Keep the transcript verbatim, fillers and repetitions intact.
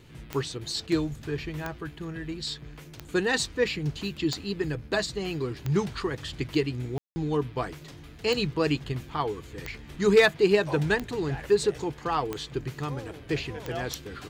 for some skilled fishing opportunities. Finesse Fishing teaches even the best anglers new tricks to getting one more bite. Anybody can power fish. You have to have the mental and physical prowess to become an efficient finesse fisher.